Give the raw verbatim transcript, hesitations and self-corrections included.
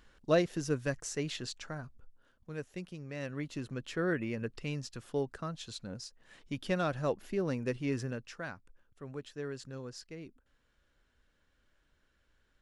Life is a vexatious trap. When a thinking man reaches maturity and attains to full consciousness, he cannot help feeling that he is in a trap from which there is no escape.